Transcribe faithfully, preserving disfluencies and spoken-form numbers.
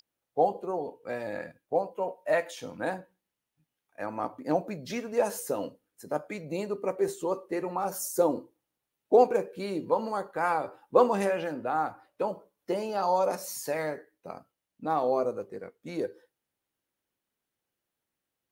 Control, é, control action, né? É, uma, é um pedido de ação. Você está pedindo para a pessoa ter uma ação. Compre aqui, vamos marcar, vamos reagendar. Então, tem a hora certa. Na hora da terapia,